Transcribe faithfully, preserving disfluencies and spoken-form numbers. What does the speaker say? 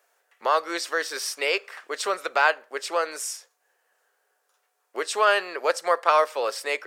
Mongoose versus Snake. Which one's the bad? Which one's... Which one... What's more powerful, a snake